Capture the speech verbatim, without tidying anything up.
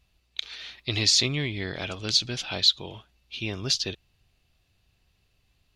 In his senior year at Elizabeth High School, he enlisted